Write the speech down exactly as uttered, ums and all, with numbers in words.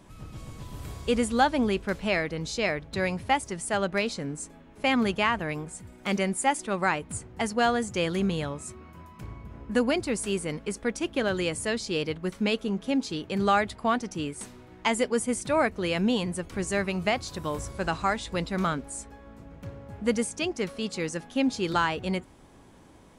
It is lovingly prepared and shared during festive celebrations, family gatherings, and ancestral rites, as well as daily meals. The winter season is particularly associated with making kimchi in large quantities, as it was historically a means of preserving vegetables for the harsh winter months. The distinctive features of kimchi lie in its